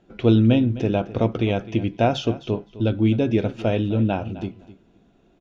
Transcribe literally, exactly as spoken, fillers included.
Attualmente la propria attività sotto la guida di Raffaele Leonardi.